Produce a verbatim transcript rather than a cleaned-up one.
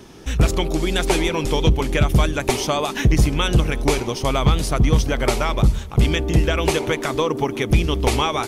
Las concubinas te vieron todo porque era falda que usaba, y si mal no recuerdo su alabanza a Dios le agradaba. A mí me tildaron de pecador porque vino tomaba,